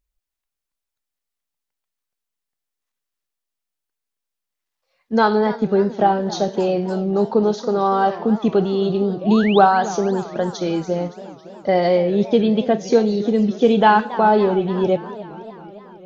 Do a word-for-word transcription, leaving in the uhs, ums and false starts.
No, non è tipo in Francia che non, non conoscono alcun tipo di lin- lingua se non il francese. Eh, gli chiedi indicazioni, gli chiedi un bicchiere d'acqua, glielo devi dire